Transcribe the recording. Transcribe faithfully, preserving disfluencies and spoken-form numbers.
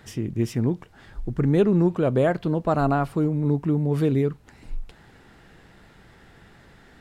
desse, desse núcleo. O primeiro núcleo aberto no Paraná foi um núcleo moveleiro.